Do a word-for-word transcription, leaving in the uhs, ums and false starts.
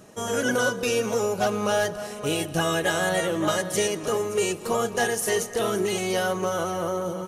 নবী মুহাম্মদ এ ধরার মাঝে তুমি খোদার শ্রেষ্ঠ নিয়ামত।